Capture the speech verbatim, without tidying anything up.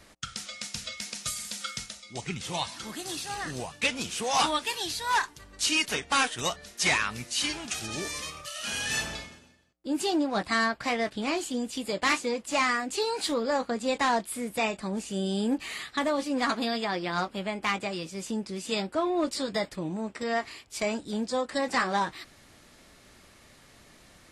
我跟你说，我跟你说，我跟你说，我跟你说，七嘴八舌讲清楚。迎接你我他，快乐平安行，七嘴八舌讲清楚，乐活街道自在同行。好的，我是你的好朋友瑶瑶，陪伴大家也是新竹县公务处的土木科陈银洲科长了。